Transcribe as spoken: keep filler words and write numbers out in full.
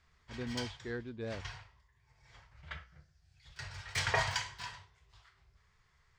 I've been most scared to death.